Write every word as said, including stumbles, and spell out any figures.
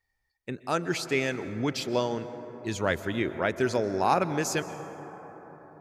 and understand which loan is right for you, right? There's a lot of misinformation